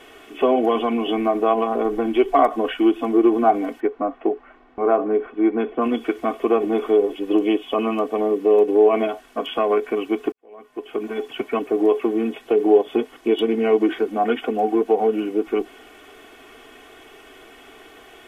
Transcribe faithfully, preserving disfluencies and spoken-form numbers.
co uważam, że nadal będzie padł. No, siły są wyrównane. piętnastu radnych z jednej strony, piętnastu radnych z drugiej strony, natomiast do odwołania marszałek Elżbiety Polak potrzebne jest trzy piąte głosów, więc te głosy, jeżeli miałyby się znaleźć, to mogły pochodzić